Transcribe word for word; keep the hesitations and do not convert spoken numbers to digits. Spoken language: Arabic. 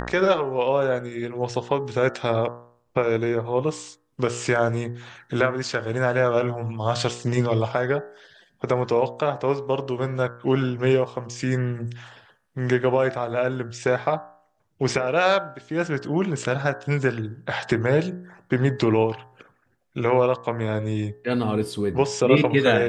كده هو اه يعني المواصفات بتاعتها خيالية خالص، بس يعني اللعبة دي شغالين عليها بقالهم عشر سنين ولا حاجة. فده متوقع هتعوز برضو منك قول مية وخمسين جيجا بايت على الأقل مساحة. وسعرها في ناس بتقول إن سعرها هتنزل احتمال بمية دولار، اللي هو رقم يعني. يا نهار اسود، بص ليه رقم كده؟ خيالي.